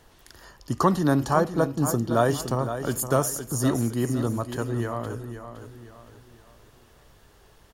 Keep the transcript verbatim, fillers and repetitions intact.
Die Kontinentalplatten sind leichter als das sie umgebende Material.